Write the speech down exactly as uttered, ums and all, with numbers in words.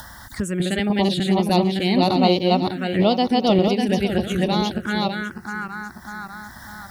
כזה משנה כמה שנים מזל כן, אבל לא יודעת עד או לא יודעת זה בטח, זה דבר,